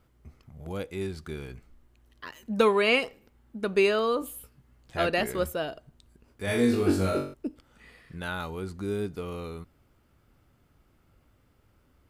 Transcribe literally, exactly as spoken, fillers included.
What is good? The rent, the bills. Happy. Oh, that's what's up. That is what's up. Nah, what's good? Uh,